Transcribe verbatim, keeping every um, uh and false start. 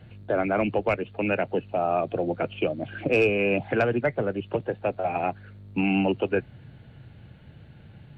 per andare un po' a rispondere a questa provocazione. E la verità è che la risposta è stata molto de-